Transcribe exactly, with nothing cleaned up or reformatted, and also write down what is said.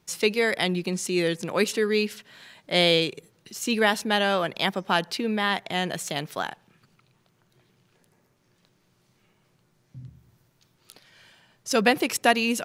figure, and you can see there's an oyster reef, a seagrass meadow, an amphipod two mat, and a sand flat. So benthic studies